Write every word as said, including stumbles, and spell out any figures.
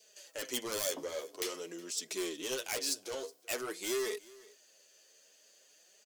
And people are like, bro, put on the new Rooster Kid. You know, I just don't ever hear it.